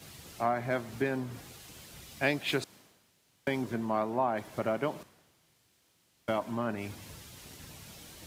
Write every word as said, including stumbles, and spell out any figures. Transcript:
I have been anxious things in my life, but I don't think about money.